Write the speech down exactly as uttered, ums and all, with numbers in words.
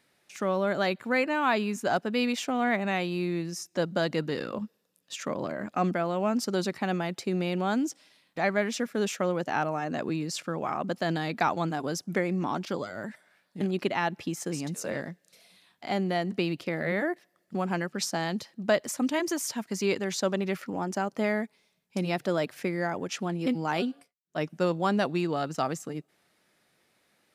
stroller. Like right now I use the UPPAbaby stroller and I use the Bugaboo stroller umbrella one. So those are kind of my two main ones. I registered for the stroller with Adeline that we used for a while, but then I got one that was very modular yeah. and you could add pieces to it. And then baby carrier, one hundred percent. But sometimes it's tough because there's so many different ones out there and you have to like figure out which one you and, like. Like the one that we love is obviously